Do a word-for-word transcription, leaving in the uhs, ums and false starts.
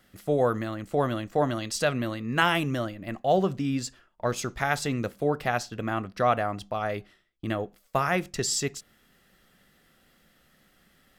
four million, four million, four million, seven million, nine million. And all of these are surpassing the forecasted amount of drawdowns by, you know, five to six.